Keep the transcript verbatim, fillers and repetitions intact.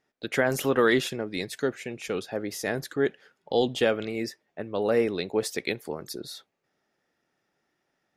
The transliteration of the inscription shows heavy Sanskrit, Old Javanese, and Malay linguistic influences.